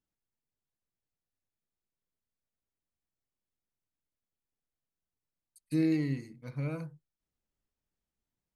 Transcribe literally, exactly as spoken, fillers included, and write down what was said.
Sei, aham.